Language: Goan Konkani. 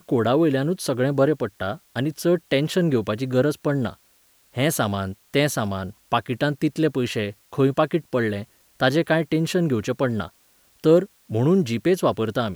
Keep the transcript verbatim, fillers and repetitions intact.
कोडावयल्यानूच सगळें बरें पडटा आनी चड टॅन्शन घेवपाची गरज पडना. हें सामान, तें सामान, पाकिटांत तितले पयशे, खंय पाकीट पडलें, ताचें कांय टेन्शन घेवचें पडना. तर, म्हुणून जी पेच वापरता आमी.